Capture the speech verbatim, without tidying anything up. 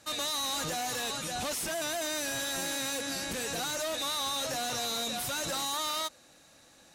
مادر حسین، پدر و مادرم فدا